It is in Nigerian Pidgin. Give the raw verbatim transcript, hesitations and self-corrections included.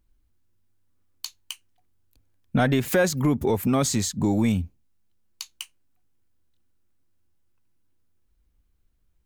Na the first group of nurses go win.